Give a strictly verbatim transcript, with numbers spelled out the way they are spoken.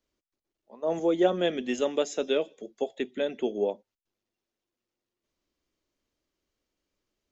On envoya même des ambassadeurs pour porter plainte au roi.